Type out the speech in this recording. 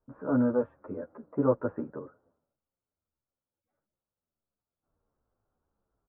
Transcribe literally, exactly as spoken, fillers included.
universitet till åtta sidor.